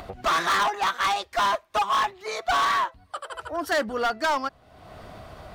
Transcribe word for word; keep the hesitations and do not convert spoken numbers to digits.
Pakaw na kay ko! Tukod, di ba? Kung sa'y bulaga,